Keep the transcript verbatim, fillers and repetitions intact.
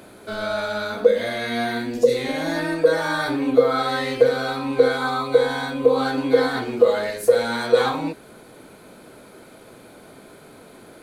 Bên chiến đan gọi thơm ngào ngàn muôn ngàn gọi xa lắm.